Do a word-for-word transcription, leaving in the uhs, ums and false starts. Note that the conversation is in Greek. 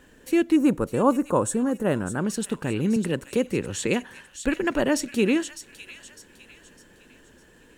Ή οτιδήποτε οδικό ή με τρένο ανάμεσα στο Καλίνιγκραντ και τη Ρωσία πρέπει να περάσει κυρίως